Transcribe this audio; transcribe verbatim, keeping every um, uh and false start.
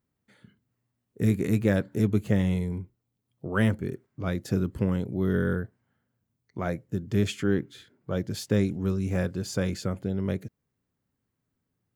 it it got it became rampant, like to the point where like the district, like the state really had to say something to make it.